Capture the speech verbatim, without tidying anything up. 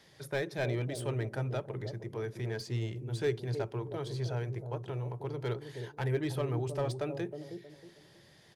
Está hecha a nivel visual, me encanta, porque ese tipo de cine así, no sé de quién es la productora, no sé si es A veinticuatro, no me acuerdo, pero a nivel visual me gusta bastante.